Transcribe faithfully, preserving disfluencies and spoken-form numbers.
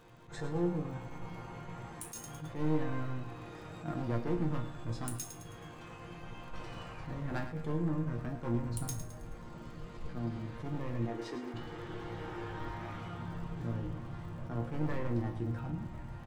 số cái uh, giao tiếp nữa thôi là xong. Đây là đáy phía trước nó là khoảng tuần là xong. Còn phía đây là nhà vệ sinh, rồi đầu phía đây là nhà truyền thống.